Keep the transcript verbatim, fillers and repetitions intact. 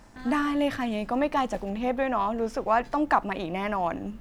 ได้เลยค่ะยังไงก็ไม่ไกลจากกรุงเทพด้วยเนาะรู้สึกว่าต้องกลับมาอีกแน่นอน